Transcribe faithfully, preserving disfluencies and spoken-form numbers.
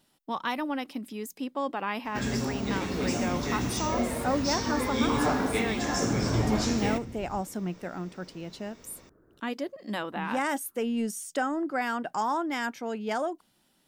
Well, I don't want to confuse people, but I had the Green Mountain Burrito hot sauce. Oh, yeah? How's the hot sauce? Very good. Did you know they also make their own tortilla chips? I didn't know that. Yes, they use stone ground, all natural, yellow